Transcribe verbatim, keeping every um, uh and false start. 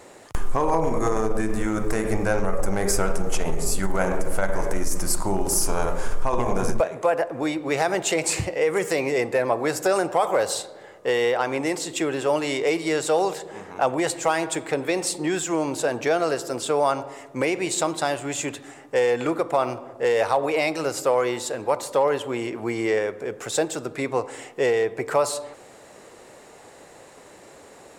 How long uh, did you take in Denmark to make certain changes? You went to faculties, to schools. Uh, how long does it but, take? But we, we haven't changed everything in Denmark. We're still in progress. Uh, I mean, the Institute is only eight years old, mm-hmm. and we are trying to convince newsrooms and journalists and so on. Maybe sometimes we should uh, look upon uh, how we angle the stories and what stories we, we uh, present to the people, uh, because